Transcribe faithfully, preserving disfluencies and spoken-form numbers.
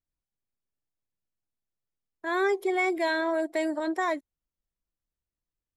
Ai, que legal, eu tenho vontade.